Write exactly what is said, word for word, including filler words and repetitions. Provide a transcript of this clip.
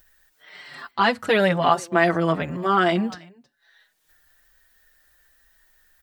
I've clearly lost my ever-loving mind.